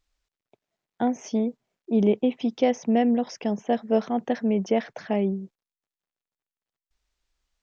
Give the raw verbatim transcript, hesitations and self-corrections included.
Ainsi, il est efficace même lorsqu'un serveur intermédiaire trahit.